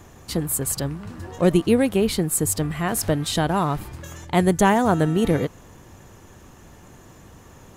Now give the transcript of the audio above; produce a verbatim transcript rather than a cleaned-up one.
system, or the irrigation system has been shut off, and the dial on the meter is